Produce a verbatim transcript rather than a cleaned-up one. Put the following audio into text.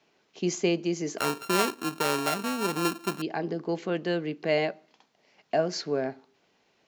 He said this is unclear if the latter will need to be undergo further repair elsewhere.